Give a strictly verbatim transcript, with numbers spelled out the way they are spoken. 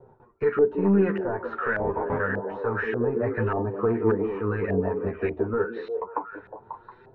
It routinely attracts crowds that are socially, economically, racially, and ethnically diverse.